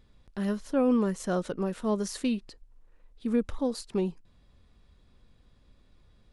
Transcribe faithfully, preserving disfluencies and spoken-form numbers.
I have thrown myself at my father's feet. He repulsed me.